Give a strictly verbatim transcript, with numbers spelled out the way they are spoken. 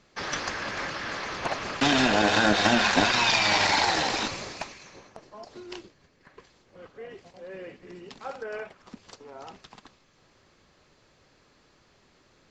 Die Anne. Ja.